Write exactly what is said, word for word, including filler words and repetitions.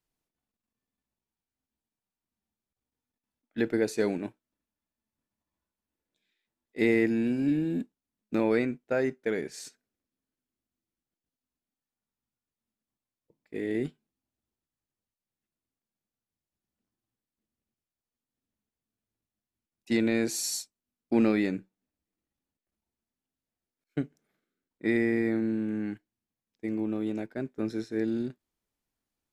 Le pegaste a uno. El noventa y tres. Ok. Tienes uno bien. Em, tengo uno bien acá, entonces el